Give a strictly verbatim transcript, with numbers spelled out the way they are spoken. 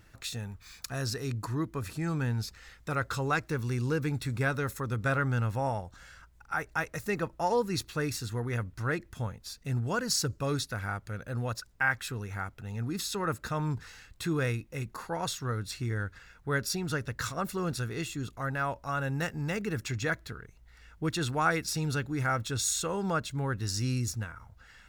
as a group of humans that are collectively living together for the betterment of all. I, I think of all of these places where we have breakpoints in what is supposed to happen and what's actually happening. And we've sort of come to a, a crossroads here where it seems like the confluence of issues are now on a net negative trajectory, which is why it seems like we have just so much more disease now.